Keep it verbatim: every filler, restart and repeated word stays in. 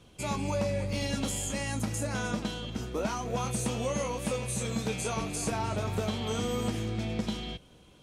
Somewhere in the sands of time, but I watch the world float to the dark side of the moon.